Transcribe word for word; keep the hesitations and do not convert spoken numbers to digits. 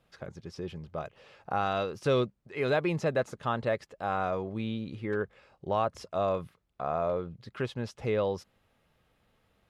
kinds of decisions. But uh, so, you know, that being said, that's the context. Uh, we hear lots of uh, Christmas tales